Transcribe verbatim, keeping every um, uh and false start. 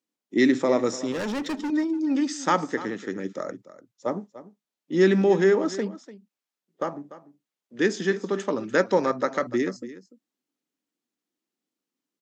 ele falava assim, a gente aqui nem ninguém sabe o que, é que a gente fez na Itália, sabe? E ele morreu assim, sabe? Desse jeito que eu tô te falando, detonado da cabeça.